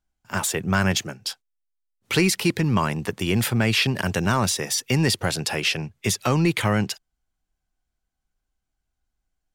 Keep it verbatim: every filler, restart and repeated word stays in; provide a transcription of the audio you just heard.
asset management. Please keep in mind that the information and analysis in this presentation is only current